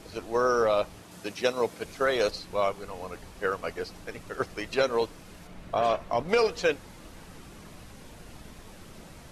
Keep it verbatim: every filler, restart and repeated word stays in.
as it were, uh, the General Petraeus, well, we don't want to compare him, I guess, to any earthly general, uh, a militant